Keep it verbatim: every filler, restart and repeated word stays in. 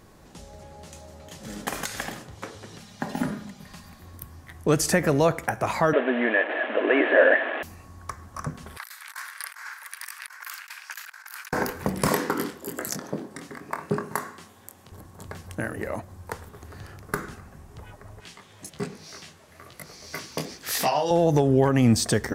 Let's take a look at the heart of the unit, the laser. There we go. Follow the warning sticker.